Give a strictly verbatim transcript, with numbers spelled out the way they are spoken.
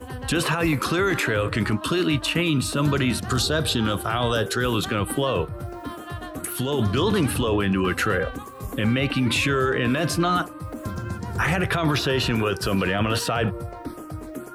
Just how you clear a trail can completely change somebody's perception of how that trail is going to flow. Flow, building flow into a trail and making sure, and that's not, I had a conversation with somebody, I'm going to side